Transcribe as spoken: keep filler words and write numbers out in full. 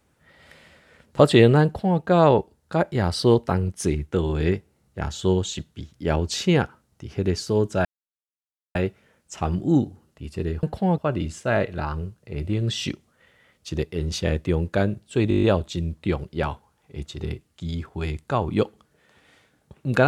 头前咱看到甲耶稣同坐道的耶稣是被邀请伫迄个所在来参与伫即个看法利赛人的领袖一个宴席中间做了真重要的一个机会教育。毋敢